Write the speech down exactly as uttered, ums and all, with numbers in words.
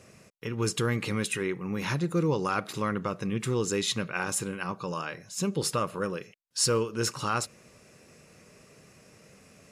It was during chemistry when we had to go to a lab to learn about the neutralization of acid and alkali. Simple stuff, really. So this class